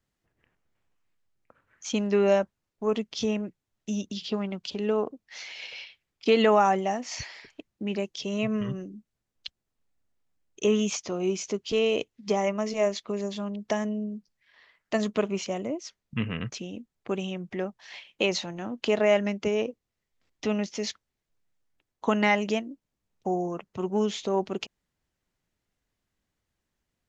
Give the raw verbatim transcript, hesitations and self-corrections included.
Sin duda, porque, y, y qué bueno que lo, que lo hablas. Mira que Ujú. mm, he visto, he visto que ya demasiadas cosas son tan, tan superficiales, Ujú. ¿sí? Por ejemplo, eso, ¿no? Que realmente tú no estés con alguien por, por gusto o porque